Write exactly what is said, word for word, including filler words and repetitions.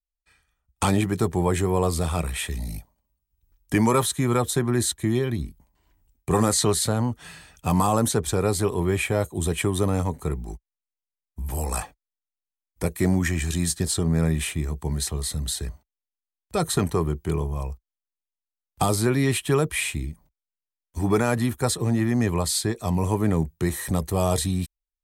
aniž by to považovala za harašení. Ty moravský vrabci byli skvělí. Pronesl jsem a málem se přerazil o věšák u začouzeného krbu. Vole, taky můžeš říct něco milejšího, pomyslel jsem si. Tak jsem to vypiloval. A zeli ještě lepší. Hubená dívka s ohnivými vlasy a mlhovinou pych na tváří